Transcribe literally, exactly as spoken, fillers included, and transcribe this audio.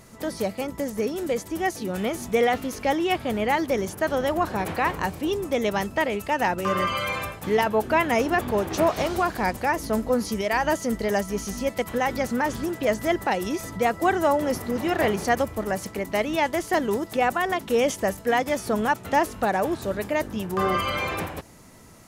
y agentes de investigaciones de la Fiscalía General del Estado de Oaxaca a fin de levantar el cadáver. La Bocana y Bacocho en Oaxaca son consideradas entre las diecisiete playas más limpias del país, de acuerdo a un estudio realizado por la Secretaría de Salud que avala que estas playas son aptas para uso recreativo.